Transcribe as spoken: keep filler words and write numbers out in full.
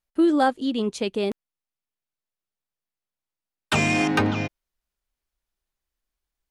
Who love eating chicken?